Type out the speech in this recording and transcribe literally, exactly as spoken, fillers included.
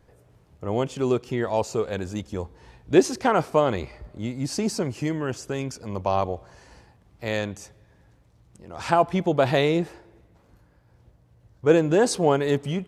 But I want you to look here also at Ezekiel. This is kind of funny. You, you see some humorous things in the Bible, and you know how people behave. But in this one, if you